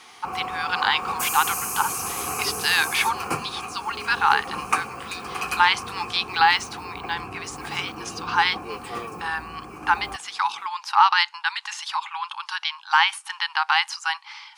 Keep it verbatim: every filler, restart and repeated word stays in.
den höheren Einkommensstatus und das ist äh, schon nicht so liberal, denn irgendwie Leistung und Gegenleistung in einem gewissen Verhältnis zu halten, ähm, damit es sich auch lohnt zu arbeiten, damit es sich auch lohnt, unter den Leistenden dabei zu sein.